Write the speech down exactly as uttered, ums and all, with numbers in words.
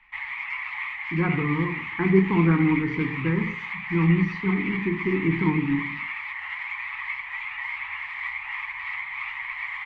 D'abord, indépendamment de cette baisse, leur mission eût été étendue.